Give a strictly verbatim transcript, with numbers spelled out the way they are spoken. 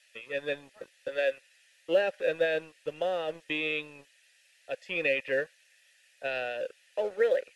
and then and then left, and then the mom, being a teenager, uh, oh really?